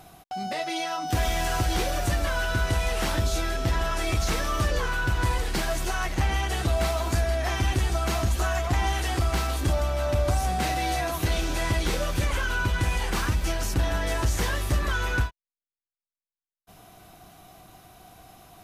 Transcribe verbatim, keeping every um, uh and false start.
Baby, I'm playing on you tonight. Hunt you down, eat you alive. Just like animals, animals, like animals. Whoa. Baby, you think that you can hide? I can smell yourself from mine.